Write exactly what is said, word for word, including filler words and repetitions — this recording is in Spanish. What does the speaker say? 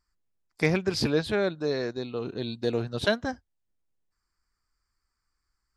¿Qué es el del silencio del de, de los, el de los inocentes?